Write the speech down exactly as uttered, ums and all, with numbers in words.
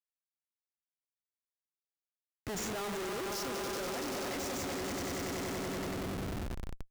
Самый лучший